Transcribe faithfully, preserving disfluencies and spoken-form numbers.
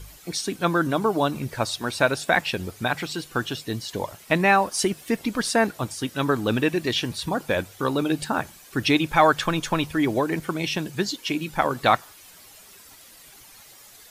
Sleep Number number one in customer satisfaction with mattresses purchased in-store. And now, save fifty percent on Sleep Number limited edition smart bed for a limited time. For J D Power twenty twenty-three award information, visit j d power dot com.